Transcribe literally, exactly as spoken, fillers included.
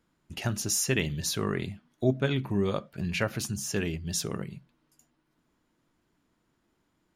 In Kansas City, Missouri, Opel grew up in Jefferson City, Missouri.